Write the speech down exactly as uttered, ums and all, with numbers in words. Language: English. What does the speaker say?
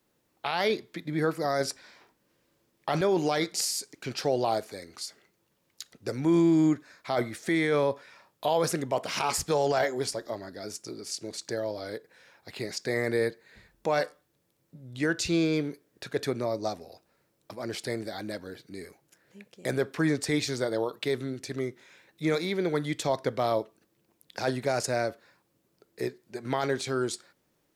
I, to be perfectly honest, I know lights control a lot of things. The mood, how you feel. I always think about the hospital light. We're just like, oh my God, this is the most sterile light. I can't stand it. But your team took it to another level of understanding that I never knew. Thank you. And the presentations that they were giving to me, you know, even when you talked about how you guys have it that monitors